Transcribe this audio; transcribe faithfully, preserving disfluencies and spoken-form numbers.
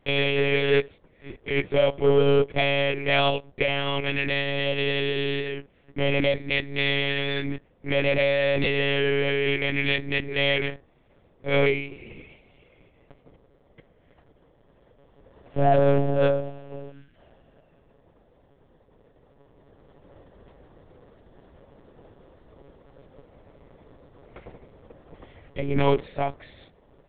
It's a blue head held down and it is. And you know it sucks.